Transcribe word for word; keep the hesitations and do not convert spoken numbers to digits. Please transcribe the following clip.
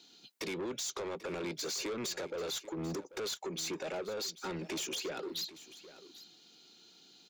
tributs com a penalitzacions cap a les conductes considerades antisocials.